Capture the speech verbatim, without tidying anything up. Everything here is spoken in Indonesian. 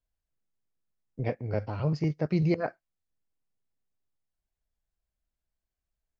Nggak nggak tahu sih, tapi dia